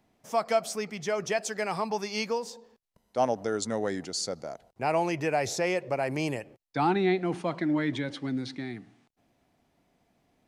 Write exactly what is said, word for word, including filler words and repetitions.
Fuck up, Sleepy Joe. Jets are gonna humble the Eagles. Donald, there is no way you just said that. Not only did I say it, but I mean it. Donnie, ain't no fucking way Jets win this game.